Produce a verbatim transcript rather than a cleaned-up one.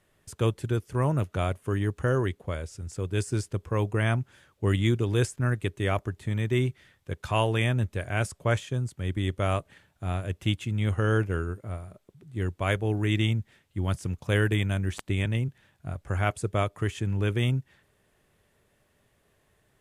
Go to the throne of God for your prayer requests. And so this is the program where you, the listener, get the opportunity to call in and to ask questions, maybe about uh, a teaching you heard or uh, your Bible reading. You want some clarity and understanding, uh, perhaps about Christian living.